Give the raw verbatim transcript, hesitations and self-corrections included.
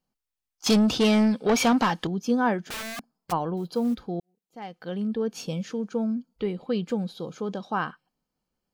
今天我想把读经二中保禄宗徒在格林多前书中对会众所说的话